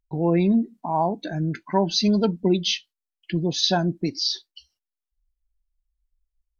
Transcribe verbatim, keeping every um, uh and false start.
going out and crossing the bridge to the sand pits.